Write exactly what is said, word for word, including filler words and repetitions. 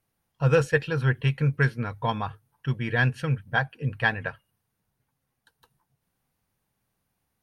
Other settlers were taken prisoner, to be ransomed back in Canada.